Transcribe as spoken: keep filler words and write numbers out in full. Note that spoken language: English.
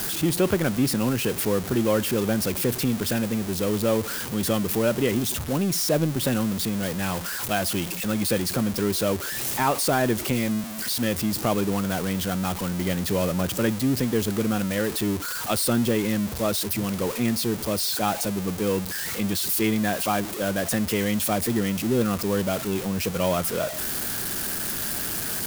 he was still picking up decent ownership for pretty large field events, like fifteen percent, I think, at the Zozo when we saw him before that. But yeah, he was twenty-seven percent owned, I'm seeing right now last week. And like you said, he's coming through. So outside of Cam Smith, he's probably the one in that range that I'm not going to be getting to all that much. But I do think there's a good amount of merit to a Sungjae Im plus, if you want to go Answer plus Scott type of a build, and just fading that five, uh, that ten K range, five figure range. You really don't have to worry about really ownership at all after that.